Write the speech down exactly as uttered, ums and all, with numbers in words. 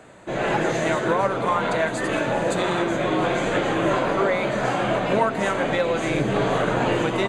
In a broader context, to create more accountability within